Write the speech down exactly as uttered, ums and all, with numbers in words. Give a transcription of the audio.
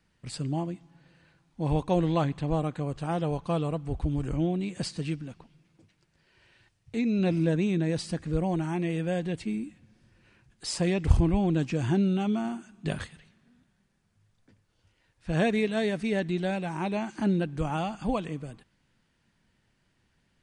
الدرس الماضي، وهو قول الله تبارك وتعالى: وقال ربكم ادعوني أستجب لكم إن الذين يستكبرون عن عبادتي سيدخلون جهنم داخرين. فهذه الآية فيها دلالة على أن الدعاء هو العبادة،